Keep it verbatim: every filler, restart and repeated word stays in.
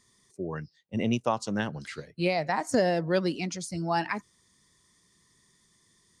for. And, and any thoughts on that one, Trey? Yeah, that's a really interesting one. I